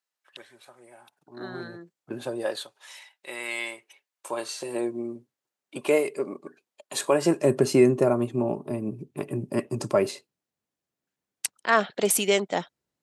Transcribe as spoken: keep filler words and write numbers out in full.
Pues no sabía, mm, Mm. no sabía eso. Eh, pues, em, ¿y qué, em, es cuál es el el presidente ahora mismo en en en en tu país? Ah, presidenta.